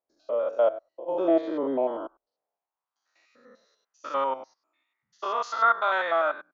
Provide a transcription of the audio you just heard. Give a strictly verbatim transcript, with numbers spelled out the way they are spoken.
Uh, uh, more. So, so let's start by uh,